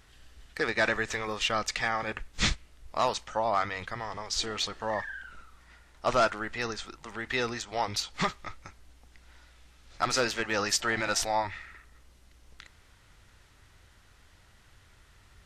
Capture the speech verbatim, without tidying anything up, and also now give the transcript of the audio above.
Okay, we got every single those shots counted. Well, that was pro, I mean, come on, that was seriously pro. I thought I had to repeat at least, repeat at least once. I'm gonna say this video at least three minutes long.